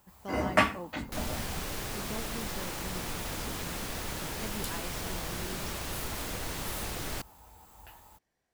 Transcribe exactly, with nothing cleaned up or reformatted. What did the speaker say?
the line folks were there. We don't deserve any heavy ice on our knees.